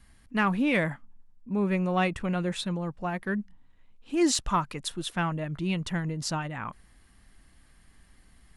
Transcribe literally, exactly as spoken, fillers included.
Now here, moving the light to another similar placard, his pockets was found empty and turned inside out.